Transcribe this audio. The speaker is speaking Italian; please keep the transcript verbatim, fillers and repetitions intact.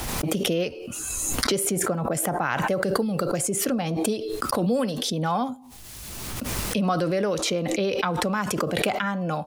che gestiscono questa parte, o che comunque questi strumenti comunichino in modo veloce e automatico, perché hanno